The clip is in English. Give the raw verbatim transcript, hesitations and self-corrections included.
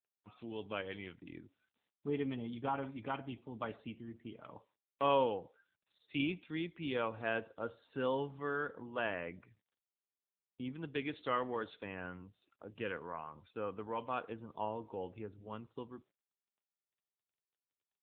fooled by any of these. Wait a minute, you gotta you gotta be fooled by C three P O. Oh, C three P O has a silver leg. Even the biggest Star Wars fans get it wrong. So the robot isn't all gold. He has one silver.